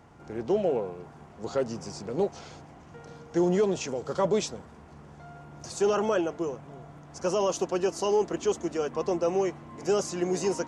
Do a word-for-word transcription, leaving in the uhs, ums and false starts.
Передумала выходить за тебя? Ну, ты у нее ночевал, как обычно. Все нормально было. Сказала, что пойдет в салон прическу делать, потом домой, к двенадцати лимузин закатила.